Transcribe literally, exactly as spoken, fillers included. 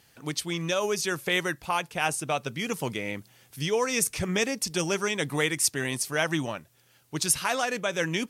which we know is your favorite podcast about the beautiful game, Vuori is committed to delivering a great experience for everyone, which is highlighted by their new